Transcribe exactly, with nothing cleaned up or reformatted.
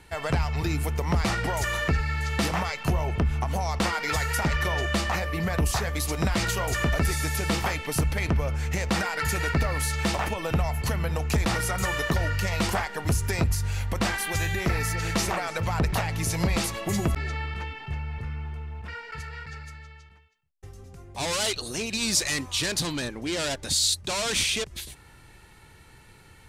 Air it out and leave with the mic broke. Your micro, I'm hard body like Tycho. Heavy metal Chevys with nitro. Addicted to the vapors of paper. Hypnotic to the thirst. I'm pulling off criminal capers. I know the cocaine crackery stinks, but that's what it is. Surrounded by the khakis and minks. We move. All right, ladies and gentlemen, we are at the Starship